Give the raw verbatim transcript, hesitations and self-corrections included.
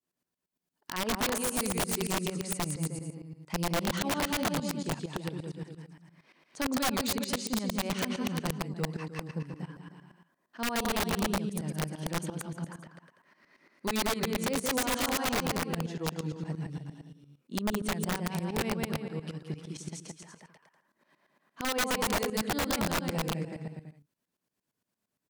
아이디어스 뮤직의 흡사는 당연히 하와이 뮤직이 압도적이었지만 천구백육십, 칠십 년대 한국 음반들도 가깝습니다. 하와이의 이민 역사가 길어서서다. 우리는 재즈와 하와이 연주로 도입하더니 이미 자자 배우의 무대로 겪기 시작했다. 하와이에서 그들은 클럽의 연주를